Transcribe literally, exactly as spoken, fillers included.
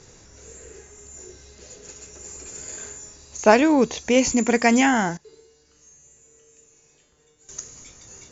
салют песня про коня